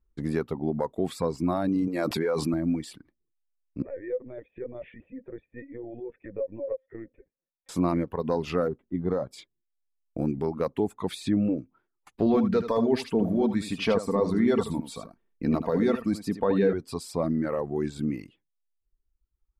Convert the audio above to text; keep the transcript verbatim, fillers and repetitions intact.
Где-то глубоко в сознании неотвязная мысль. Наверное, все наши хитрости и уловки давно раскрыты. С нами продолжают играть. Он был готов ко всему, вплоть до того, что воды сейчас разверзнутся, и на поверхности появится сам мировой змей.